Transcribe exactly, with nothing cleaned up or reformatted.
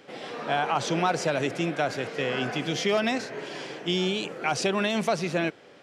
a, a sumarse a las distintas este, instituciones y hacer un énfasis en el